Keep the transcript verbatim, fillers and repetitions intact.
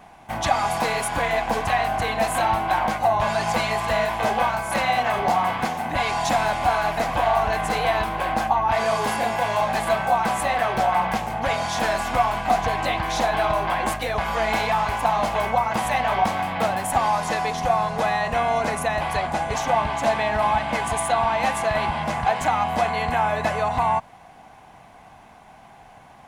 Justice crippled, empty in a sundown. Poverty is lived for once in a while. Picture perfect quality emblem. Idols conformist of once in a while. Riches wrong, contradiction always. Guilt-free, untold for once in a while. But it's hard to be strong when all is empty. It's wrong to be right in society. And tough when you know that your heart